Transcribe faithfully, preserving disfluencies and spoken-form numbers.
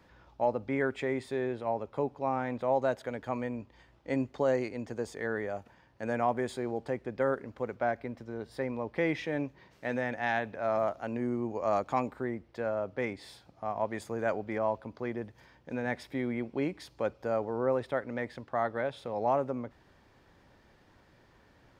all the beer chases, all the Coke lines, all that's going to come in, in play into this area. And then obviously we'll take the dirt and put it back into the same location and then add uh, a new uh, concrete uh, base. Uh, obviously that will be all completed in the next few weeks, but uh, we're really starting to make some progress. So a lot of them